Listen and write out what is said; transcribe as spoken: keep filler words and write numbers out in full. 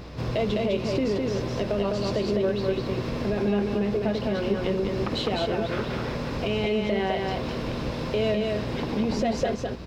educate students at Valdosta State University about McIntosh County and, and shouters, and that if you say something